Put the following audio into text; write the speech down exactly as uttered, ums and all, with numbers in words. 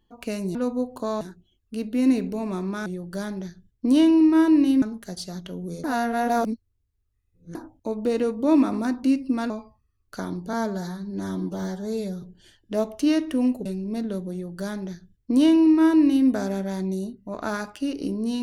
Kenya lubo kor gibino i boma ma Uganda. Nying man ni man ka cato wer obedo boma madit ma Kampala namba aryo dok tye tung kueng me lobo Uganda. Nying man ni Mbarara ni oa ki i nying